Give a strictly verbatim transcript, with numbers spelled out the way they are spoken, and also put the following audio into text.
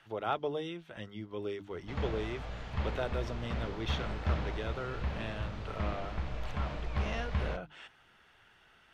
what I believe and you believe what you believe, but that doesn't mean that we shouldn't come together and uh, come together.